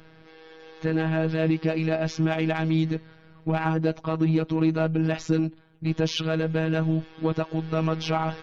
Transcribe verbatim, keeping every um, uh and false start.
تناهى ذلك إلى أسماع العميد، وعادت قضية رضا بن الحسن لتشغل باله وتقض مضجعه.